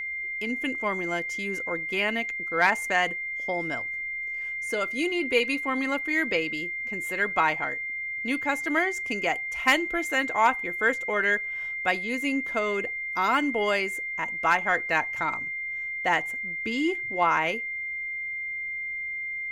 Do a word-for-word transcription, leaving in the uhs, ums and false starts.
infant formula to use organic, grass-fed, whole milk. So if you need baby formula for your baby, consider ByHeart. New customers can get ten percent off your first order by using code ONBOYS at by heart dot com. That's B Y